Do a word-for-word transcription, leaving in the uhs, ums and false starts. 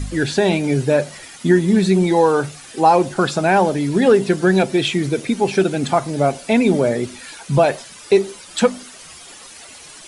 you're saying is that you're using your loud personality really to bring up issues that people should have been talking about anyway, but it took